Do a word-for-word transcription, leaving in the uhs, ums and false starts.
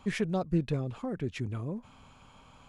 You should not be downhearted, you know.